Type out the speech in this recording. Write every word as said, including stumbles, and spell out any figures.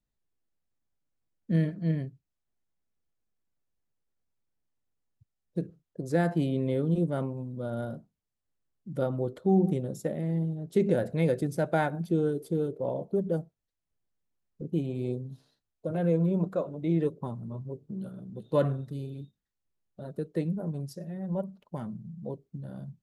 ừ, ừ. Thực, thực ra thì nếu như vào vào, vào mùa thu thì nó sẽ trên cả ngay cả trên Sapa cũng chưa chưa có tuyết đâu. Thế thì còn là nếu như mà cậu mà đi được khoảng một một, một tuần thì à, tôi tính là mình sẽ mất khoảng một à,